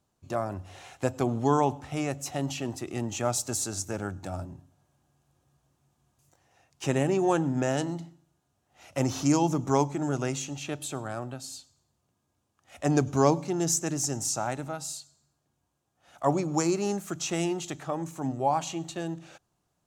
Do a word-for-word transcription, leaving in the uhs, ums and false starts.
done, that the world pay attention to injustices that are done. Can anyone mend and heal the broken relationships around us and the brokenness that is inside of us? Are we waiting for change to come from Washington